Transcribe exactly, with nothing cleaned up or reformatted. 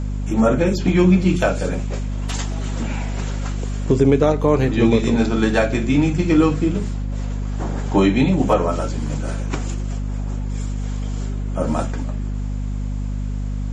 ये मर गए, इसमें योगी जी क्या करें? तो जिम्मेदार कौन है? योगी जी ने तो ले जाके दी नहीं थी कि लोग पी लो। कोई भी नहीं, ऊपर वाला जिम्मेदार है, परमात्मा।